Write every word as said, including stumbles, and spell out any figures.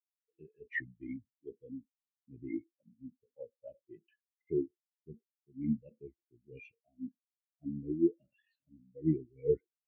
it, it should be within maybe a month of that date. So for me, that is progress, and I know, uh, and I'm very aware